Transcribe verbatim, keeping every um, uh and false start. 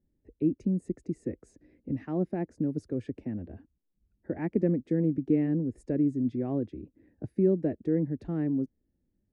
to eighteen sixty-six in Halifax, Nova Scotia, Canada. Her academic journey began with studies in geology, a field that during her time was